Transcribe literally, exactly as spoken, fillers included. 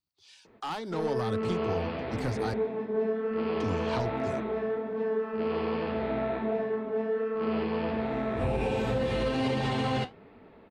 I know a lot of people because I do help them.